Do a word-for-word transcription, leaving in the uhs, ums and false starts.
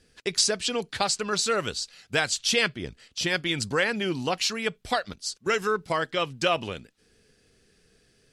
Exceptional customer service. That's Champion. Champion's brand new luxury apartments. River Park of Dublin.